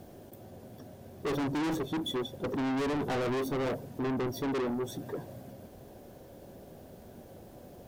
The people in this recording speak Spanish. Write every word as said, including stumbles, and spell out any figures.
Los antiguos egipcios atribuyeron a la diosa Ra la invención de la música.